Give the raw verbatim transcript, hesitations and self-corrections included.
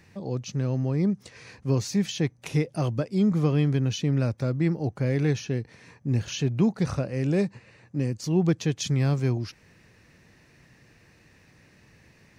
עוד שני הומואים, והוסיף שכ-ארבעים גברים ונשים להט"בים, או כאלה שנחשדו ככאלה, נעצרו בצ'צ'ניה והושתו.